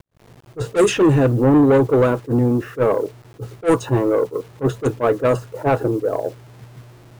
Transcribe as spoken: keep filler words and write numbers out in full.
The station had one local afternoon show, The Sports Hangover, hosted by Gus Kattengell.